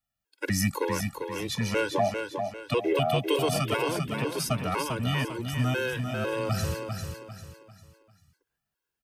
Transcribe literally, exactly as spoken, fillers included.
rizikové. Toto sa dá, toto sa dá, nie je nutné